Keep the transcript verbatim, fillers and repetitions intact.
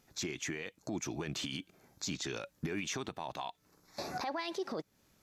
解决雇主问题。记者刘玉秋的报道。台湾一口